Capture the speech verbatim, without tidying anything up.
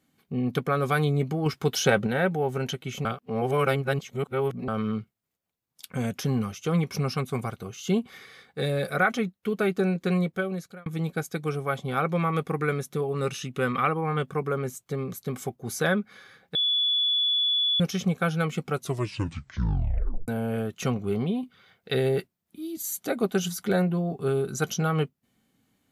to planowanie nie było już potrzebne, było wręcz jakieś czynnością nie przynoszącą wartości. Raczej tutaj ten, ten niepełny Scrum wynika z tego, że właśnie albo mamy problemy z tym ownershipem, albo mamy problemy z tym, z tym fokusem. Jednocześnie każe nam się pracować nad ciągłymi i z tego też względu zaczynamy